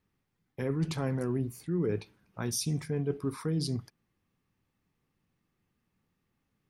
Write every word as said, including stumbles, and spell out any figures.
Every time I read through it, I seem to end up rephrasing things.